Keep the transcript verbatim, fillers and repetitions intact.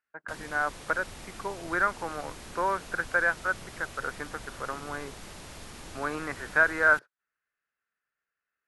era casi nada práctico. Hubieron como dos, tres tareas prácticas, pero siento que fueron muy muy innecesarias.